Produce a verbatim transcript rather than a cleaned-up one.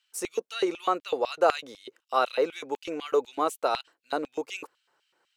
ಸಿಗುತ್ತಾ ಇಲ್ವಾ ಅಂತ ವಾದ ಆಗಿ ಆ ರೈಲ್ವೆ ಬುಕಿಂಗ್ ಮಾಡೋ ಗುಮಾಸ್ತ ನನ್ ಬುಕಿಂಗ್